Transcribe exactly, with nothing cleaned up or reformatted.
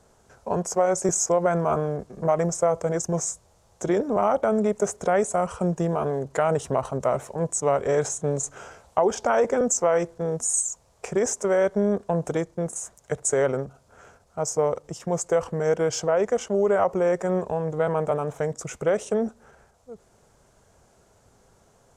Und zwar es ist so, wenn man mal im Satanismus drin war, dann gibt es drei Sachen, die man gar nicht machen darf. Und zwar erstens aussteigen, zweitens Christ werden und drittens erzählen. Also ich musste auch mehrere Schweigeschwure ablegen und wenn man dann anfängt zu sprechen,